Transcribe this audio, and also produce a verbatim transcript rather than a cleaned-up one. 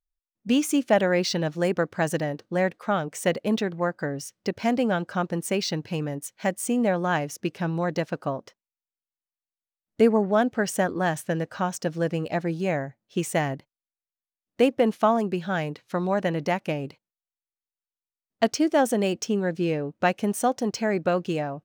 B C Federation of Labour President Laird Cronk said injured workers, depending on compensation payments, had seen their lives become more difficult. They were one percent less than the cost of living every year, he said. They've been falling behind for more than a decade. A two thousand eighteen review by consultant Terry Boggio